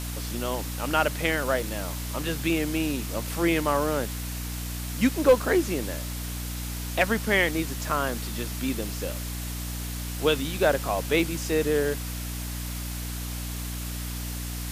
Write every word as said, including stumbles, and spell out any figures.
You know, I'm not a parent right now. I'm just being me. I'm free in my run. You can go crazy in that. Every parent needs a time to just be themselves. Whether you got to call babysitter,